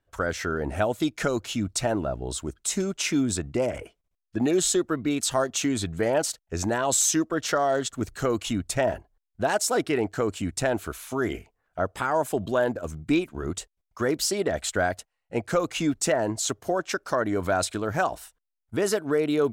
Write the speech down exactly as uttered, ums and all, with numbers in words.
pressure, and healthy C O Q ten levels with two chews a day. The new SuperBeets Heart Chews Advanced is now supercharged with C O Q ten. That's like getting C O Q ten for free. Our powerful blend of beetroot, grapeseed extract, and C O Q ten supports your cardiovascular health. Visit radio